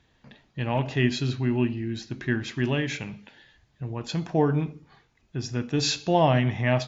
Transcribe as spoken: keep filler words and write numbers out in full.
In all cases, we will use the Peirce relation. And what's important is that this spline has